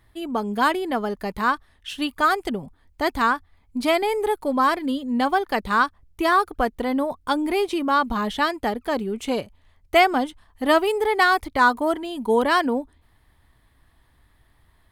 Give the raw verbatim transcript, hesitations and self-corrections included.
બંગાળી નવલકથા 'શ્રીકાંત'નું તથા જૈનેન્દ્ર કુમારની નવલકથા 'ત્યાગપત્ર'નું અંગ્રેજીમાં ભાષાંતર કર્યું છે તેમજ રવીન્દ્રનાથ ટાગોરની 'ગોરા'નું